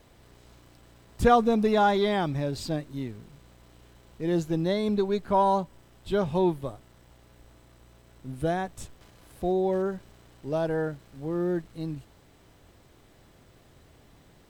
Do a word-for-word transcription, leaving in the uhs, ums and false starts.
Tell them the I Am has sent you. It is the name that we call Jehovah. That four-letter word in